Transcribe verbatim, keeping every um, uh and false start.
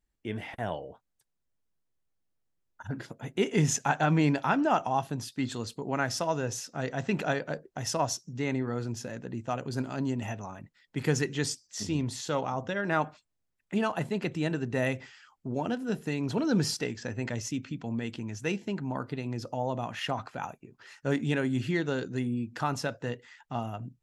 in hell? It is. I, I mean, I'm not often speechless, but when I saw this, I, I think I, I, I saw Danny Rosen say that he thought it was an Onion headline because it just seems so out there. Now, you know, I think at the end of the day, one of the things, one of the mistakes I think I see people making is they think marketing is all about shock value. Uh, you know, you hear the the concept that um,